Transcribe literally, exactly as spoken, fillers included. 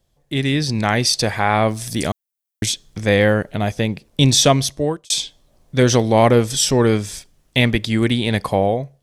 it is nice to have the umpires there. And I think in some sports, there's a lot of sort of ambiguity in a call.